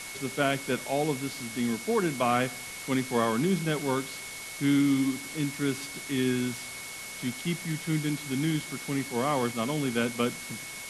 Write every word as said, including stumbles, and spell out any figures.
the fact that all of this is being reported by twenty-four hour news networks whose interest is to keep you tuned into the news for twenty-four hours. Not only that, but